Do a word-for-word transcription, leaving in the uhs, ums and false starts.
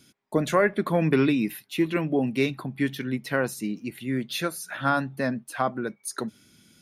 Contrary to common belief, children won't gain computer literacy if you just hand them tablets completely.